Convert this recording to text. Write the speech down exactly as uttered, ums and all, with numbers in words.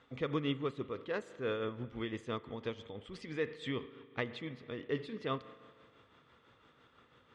Donc abonnez-vous à ce podcast, euh, vous pouvez laisser un commentaire juste en dessous. Si vous êtes sur iTunes, iTunes c'est un